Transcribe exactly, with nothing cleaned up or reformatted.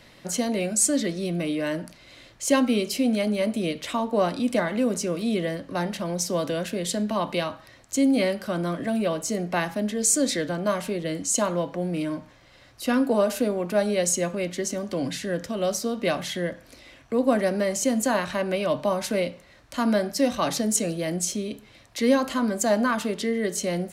一千零四十亿美元，相比去年年底超过 一点六九亿人完成所得税申报表，今年可能仍有近 百分之四十 的纳税人下落不明。全国税务专业协会执行董事特勒苏表示，如果人们现在还没有报税，他们最好申请延期，只要他们在纳税之日前